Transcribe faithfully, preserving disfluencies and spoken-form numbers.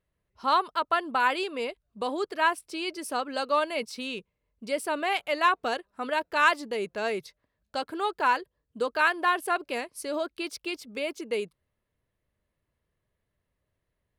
हम अपन बाड़ीमे बहुत रास चीजसब लगौने छी जे समय अयला पर हमरा काज दैत अछि, कखनो काल दोकानदारसबकेँ सेहो किछु किछु बेचि दैत